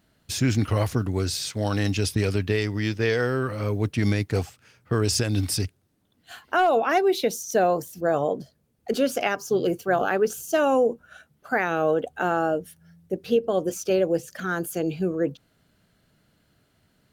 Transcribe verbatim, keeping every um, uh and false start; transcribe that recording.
Susan Crawford was sworn in just the other day. Were you there? Uh, what do you make of her ascendancy? Oh, I was just so thrilled, just absolutely thrilled. I was so proud of the people of the state of Wisconsin who were